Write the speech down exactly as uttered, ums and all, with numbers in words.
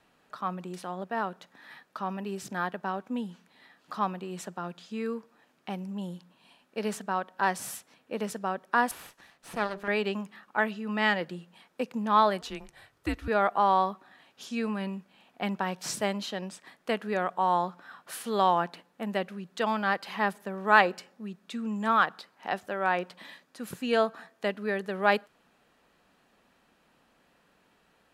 comedy is all about. Comedy is not about me. Comedy is about you and me. It is about us. It is about us celebrating our humanity, acknowledging that we are all human, and by extensions, that we are all flawed, and that we do not have the right, we do not have the right to feel that we are the right